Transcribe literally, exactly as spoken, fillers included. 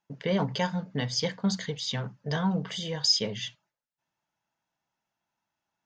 Regroupés en quarante-neuf circonscriptions d'un ou plusieurs sièges.